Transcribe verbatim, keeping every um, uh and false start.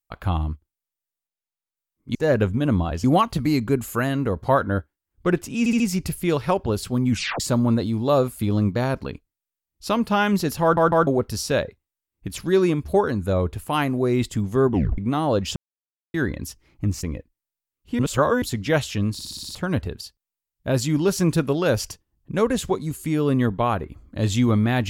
dot com. Instead of minimize, you want to be a good friend or partner, but it's easy to feel helpless when you see someone that you love feeling badly. Sometimes it's hard, hard, hard to know what to say. It's really important, though, to find ways to verbally acknowledge some experience and sing it. Here are suggestions, alternatives. As you listen to the list, notice what you feel in your body as you imagine